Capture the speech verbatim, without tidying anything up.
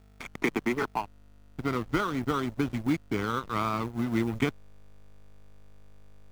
Good to be here, Paul. It's been a very, very busy week there. Uh, we, we will get